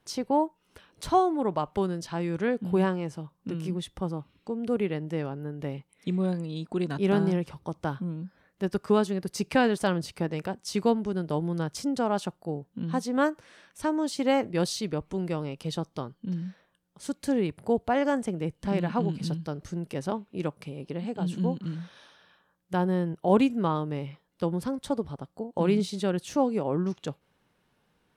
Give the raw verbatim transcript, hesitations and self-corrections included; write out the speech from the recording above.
치고 처음으로 맛보는 자유를 음. 고향에서 음. 느끼고 싶어서 꿈돌이랜드에 왔는데 이 모양이 이 꼴이 났다. 이런 일을 겪었다. 음. 근데 또 그 와중에 또 지켜야 될 사람은 지켜야 되니까 직원분은 너무나 친절하셨고 음. 하지만 사무실에 몇 시 몇 분경에 계셨던 음. 수트를 입고 빨간색 넥타이를 음, 하고 음, 계셨던 음. 분께서 이렇게 얘기를 해가지고 음, 음, 음. 나는 어린 마음에 너무 상처도 받았고 음. 어린 시절의 추억이 얼룩적